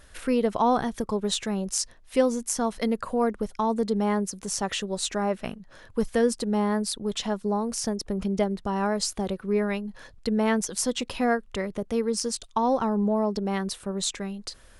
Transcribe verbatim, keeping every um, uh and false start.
freed of all ethical restraints, feels itself in accord with all the demands of the sexual striving, with those demands which have long since been condemned by our aesthetic rearing, demands of such a character that they resist all our moral demands for restraint.